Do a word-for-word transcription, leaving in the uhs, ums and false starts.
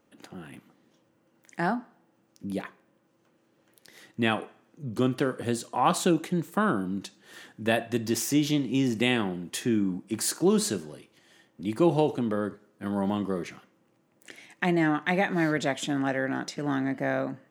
time. Oh? Yeah. Now, Gunther has also confirmed that the decision is down to exclusively Nico Hülkenberg and Romain Grosjean. I know. I got my rejection letter not too long ago.